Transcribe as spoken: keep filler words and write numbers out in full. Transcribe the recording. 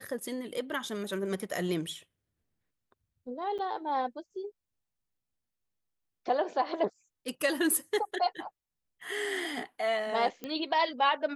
ادخل سن الابره عشان مش ما تتألمش. لا لا، ما بصي، كلام سهل. الكلام س- آه، بس نيجي بقى بعد ما